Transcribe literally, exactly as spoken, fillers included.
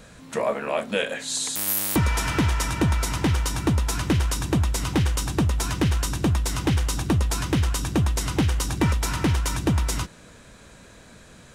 driving like this.